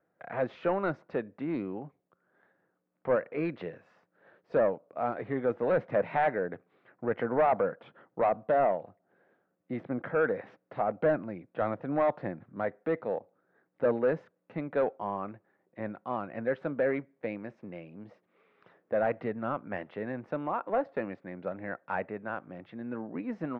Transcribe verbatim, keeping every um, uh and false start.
has shown us to do for ages. So uh, here goes the list. Ted Haggard, Richard Roberts, Rob Bell, Eastman Curtis, Todd Bentley, Jonathan Welton, Mike Bickle. The list can go on and on. And there's some very famous names that I did not mention, and some lot less famous names on here I did not mention. And the reason